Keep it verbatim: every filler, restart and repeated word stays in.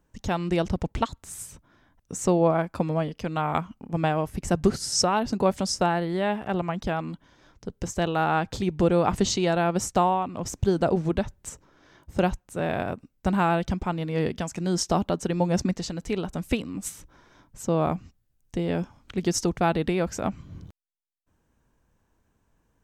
kan delta på plats så kommer man ju kunna vara med och fixa bussar som går från Sverige, eller man kan typ beställa klibbor och affischera över stan och sprida ordet. För att eh, den här kampanjen är ju ganska nystartad, så det är många som inte känner till att den finns. Så det ligger ett stort värde i det också.